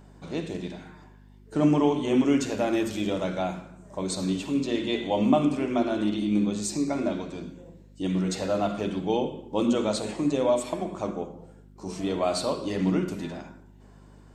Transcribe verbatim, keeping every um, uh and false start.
되리라. 그러므로 예물을 제단에 드리려다가 거기서 네 형제에게 원망 들을 만한 일이 있는 것이 생각나거든 예물을 제단 앞에 두고 먼저 가서 형제와 화목하고 그 후에 와서 예물을 드리라.